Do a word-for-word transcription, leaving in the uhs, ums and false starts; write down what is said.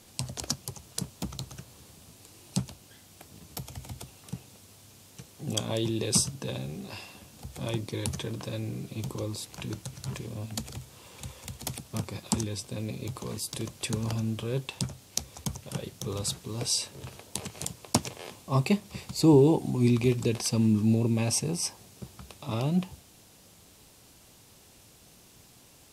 I less than I greater than equals to two. Okay, I less than equals to two hundred, I plus plus. Okay, so we'll get that some more masses, and